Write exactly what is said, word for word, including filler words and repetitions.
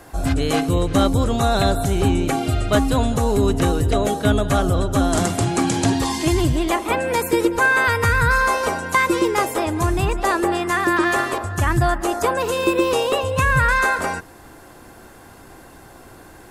एगो बाबुर मासी बचम बुझो जोंकन भालोबासी তিনি হিলা মেসেজ পানাই তানি না সে মনে তামনে না চাঁদ পিছম হিরিয়া